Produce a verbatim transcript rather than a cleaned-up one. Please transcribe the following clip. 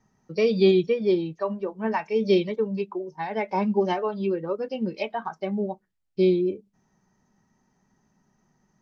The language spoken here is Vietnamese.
cái gì cái gì công dụng nó là cái gì, nói chung ghi cụ thể ra, càng cụ thể bao nhiêu thì đối với cái người ép đó họ sẽ mua. Thì